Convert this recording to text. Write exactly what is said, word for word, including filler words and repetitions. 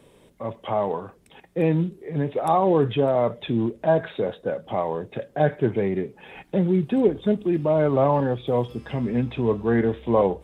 of power. And, and it's our job to access that power, to activate it. And we do it simply by allowing ourselves to come into a greater flow.